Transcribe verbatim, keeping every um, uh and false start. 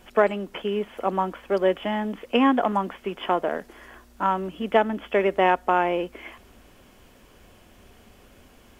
spreading peace amongst religions and amongst each other. Um, he demonstrated that by